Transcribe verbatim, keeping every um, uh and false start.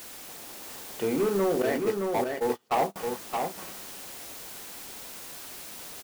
Do you know where is Oppo South?